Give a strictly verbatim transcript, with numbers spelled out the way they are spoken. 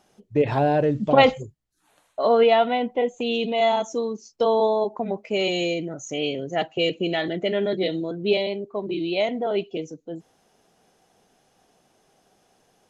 Deja dar el paso. Pues obviamente sí me da susto, como que, no sé, o sea, que finalmente no nos llevemos bien conviviendo y que eso pues